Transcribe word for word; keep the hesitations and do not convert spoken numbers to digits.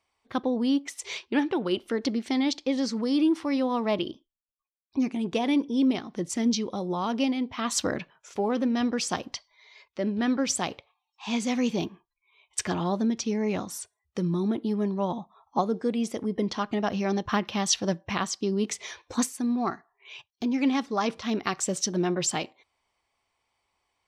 a couple weeks. You don't have to wait for it to be finished. It is waiting for you already. You're going to get an email that sends you a login and password for the member site. The member site has everything. It's got all the materials. The moment you enroll, all the goodies that we've been talking about here on the podcast for the past few weeks, plus some more. And you're going to have lifetime access to the member site.